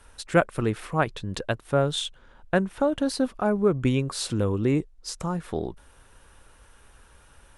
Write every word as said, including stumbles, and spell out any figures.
dreadfully frightened at first, and felt as if I were being slowly stifled.